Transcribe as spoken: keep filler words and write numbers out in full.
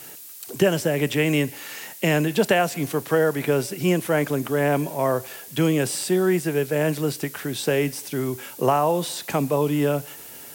Dennis Agajanian, and just asking for prayer because he and Franklin Graham are doing a series of evangelistic crusades through Laos, Cambodia,